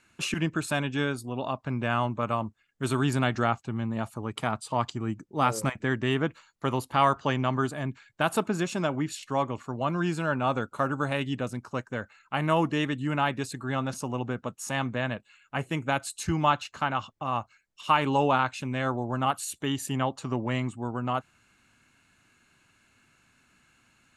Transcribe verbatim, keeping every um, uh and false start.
shooting percentages, a little up and down, but um, there's a reason I drafted him in the F L A Cats Hockey League last oh. night there, David, for those power play numbers. And that's a position that we've struggled for one reason or another. Carter Verhaeghe doesn't click there. I know, David, you and I disagree on this a little bit, but Sam Bennett, I think that's too much kind of uh, high-low action there where we're not spacing out to the wings, where we're not